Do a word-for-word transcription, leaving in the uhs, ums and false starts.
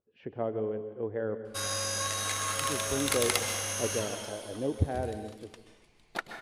Chicago and O'Hare. He just brings out like a, a, a notepad and just